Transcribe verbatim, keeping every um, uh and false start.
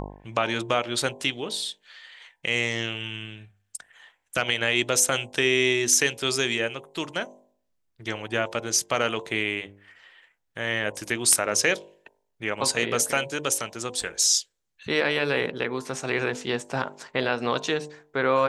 varios barrios antiguos. Em, También hay bastantes centros de vida nocturna, digamos ya para, para lo que eh, a ti te gustará hacer. Digamos, Ok, hay ok. bastantes, bastantes opciones. Sí, a ella le, le gusta salir de fiesta en las noches, pero